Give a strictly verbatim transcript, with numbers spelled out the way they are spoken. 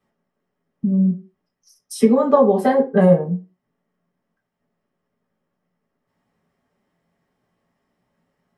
음, 지금도 뭐 센, 네.